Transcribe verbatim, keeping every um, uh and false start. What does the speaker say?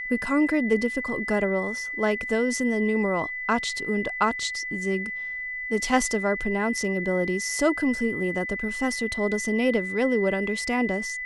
We conquered the difficult gutturals, like those in the numeral acht und achtzig, the test of our pronouncing abilities, so completely that the professor told us a native really would understand us.